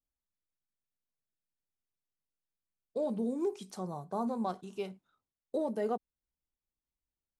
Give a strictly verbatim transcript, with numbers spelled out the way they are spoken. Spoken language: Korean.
어, 너무 귀찮아. 나는 막 이게, 어, 내가